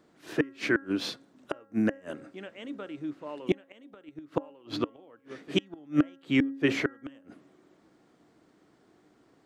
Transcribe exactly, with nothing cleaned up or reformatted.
fishers of men. You know, anybody who follows, you know, anybody who follows the Lord, he will make you a fisher of men.